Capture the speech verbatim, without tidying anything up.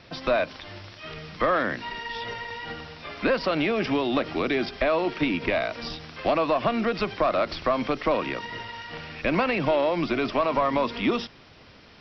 that burns. This unusual liquid is L P gas, one of the hundreds of products from petroleum. In many homes, it is one of our most useful